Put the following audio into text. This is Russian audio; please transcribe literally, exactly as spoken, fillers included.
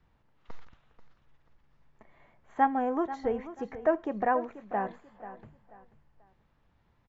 самые лучшие в тик токе бравл старс